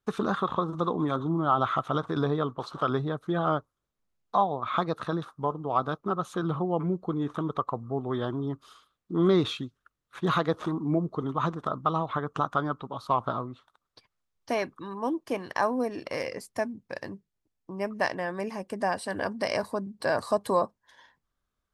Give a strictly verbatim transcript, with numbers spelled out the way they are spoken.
في الاخر خالص بداوا يعزموني على حفلات اللي هي البسيطه، اللي هي فيها اه حاجه تخالف برضو عاداتنا، بس اللي هو ممكن يتم تقبله يعني. ماشي. في حاجات ممكن الواحد يتقبلها، وحاجات لا تانية بتبقى صعبة قوي. طيب ممكن اول ستيب نبدأ نعملها كده عشان أبدأ اخد خطوة